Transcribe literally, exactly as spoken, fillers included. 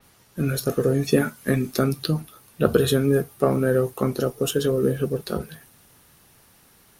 En nuestra provincia, en tanto, la presión de Paunero contra Pose se volvía insoportable.